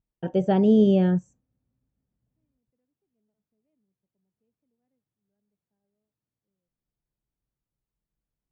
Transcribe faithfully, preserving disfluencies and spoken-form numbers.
artesanías.